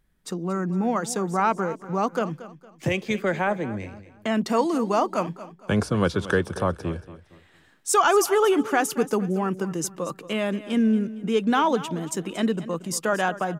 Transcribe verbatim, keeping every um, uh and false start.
to learn more. So Robert, welcome. Thank you for having me. And Tolu, welcome. Thanks so much. It's great to talk to you. So I was really impressed with the warmth of this book. And in the acknowledgments at the end of the book, you start out by